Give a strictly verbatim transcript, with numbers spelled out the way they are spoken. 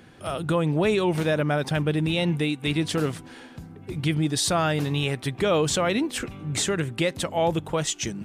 uh, going way over that amount of time, but in the end, they, they did sort of give me the sign and he had to go, so I didn't tr- sort of get to all the questions.